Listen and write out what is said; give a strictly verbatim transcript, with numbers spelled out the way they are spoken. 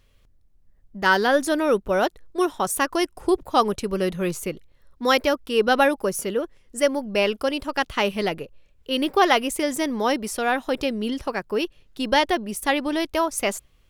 দালালজনৰ ওপৰত মোৰ সঁচাকৈ খুব খং উঠিবলৈ ধৰিছিল। মই তেওঁক কেইবাবাৰো কৈছিলো যে মোক বেলকনী থকা ঠাইহে লাগে। এনেকুৱা লাগিছিল যেন মই বিচৰাৰ সৈতে মিল থকাকৈ কিবা এটা বিচাৰিবলৈ তেওঁ চেষ্টা